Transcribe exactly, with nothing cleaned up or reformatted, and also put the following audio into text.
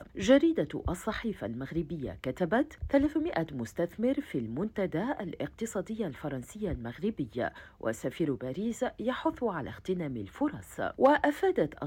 جريدة الصحيفة المغربية كتبت ثلاثمائة مستثمر في المنتدى الاقتصادي الفرنسي المغربي، وسفير باريس يحث على اغتنام الفرص. وأفادت